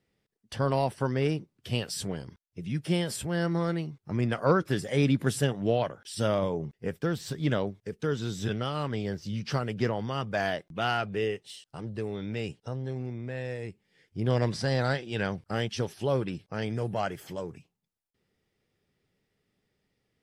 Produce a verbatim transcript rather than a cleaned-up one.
turn off for me, can't swim. If you can't swim, honey, I mean, the earth is eighty percent water. So if there's, you know, if there's a tsunami and you trying to get on my back, bye, bitch. I'm doing me. I'm doing me. You know what I'm saying? I, you know, I ain't your floaty. I ain't nobody floaty.